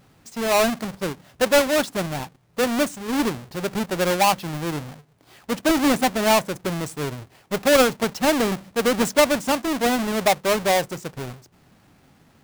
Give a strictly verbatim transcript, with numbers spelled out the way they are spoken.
See how incomplete. That they're worse than that. They're misleading to the people that are watching and reading them. Which brings me to something else that's been misleading. Reporters pretending that they discovered something brand new about Bergdahl's disappearance.